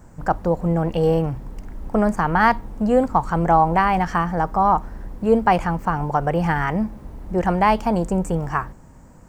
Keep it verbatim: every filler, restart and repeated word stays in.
กับตัวคุณนนท์เองคุณนนท์สามารถยื่นขอคำร้องได้นะคะแล้วก็ยื่นไปทางฝั่งบอร์ดบริหารบิวทำได้แค่นี้จริงๆค่ะ